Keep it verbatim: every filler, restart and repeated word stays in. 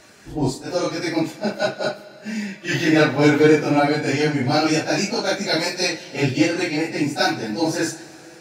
Usted todo lo que te contaba. Yo quería poder ver esto nuevamente ahí en mis manos. Ya está listo prácticamente el jailbreak en este instante. Entonces,